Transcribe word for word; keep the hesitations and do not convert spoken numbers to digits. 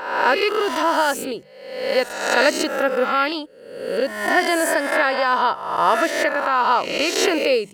अतिक्रुद्धः अस्मि यत् चलच्चित्रगृहाणि वृद्धजनसङ्ख्यायाः आवश्यकताः उपेक्षन्ते इति।